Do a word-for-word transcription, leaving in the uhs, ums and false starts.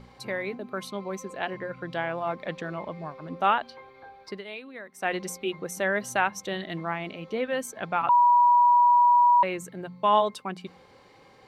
Terry, the Personal Voices editor for Dialogue, a Journal of Mormon Thought. Today, we are excited to speak with Sarah Safston and Ryan A. Davis about in the fall twenty